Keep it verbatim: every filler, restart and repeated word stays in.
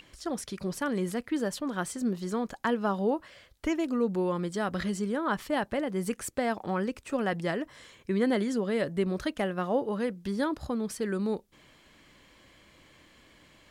En ce qui concerne les accusations de racisme visant Álvaro, T V Globo, un média brésilien, a fait appel à des experts en lecture labiale et une analyse aurait démontré qu'Álvaro aurait bien prononcé le mot